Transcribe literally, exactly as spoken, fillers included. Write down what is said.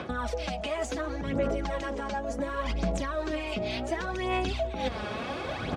off. Guess I'm everything that I thought I was not. Tell me, tell me.